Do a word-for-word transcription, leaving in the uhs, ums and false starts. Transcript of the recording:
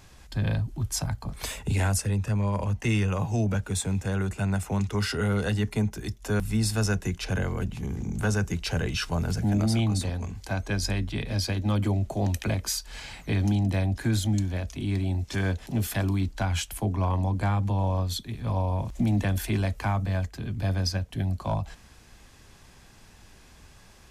utcákat. Igen, hát szerintem a, a tél, a hó beköszönte előtt lenne fontos. Egyébként itt vízvezetékcsere, vagy vezetékcsere is van ezeken a szakaszokon. Minden. Tehát ez egy, ez egy nagyon komplex, minden közművet érintő felújítást foglal magába. Az, a mindenféle kábelt bevezetünk a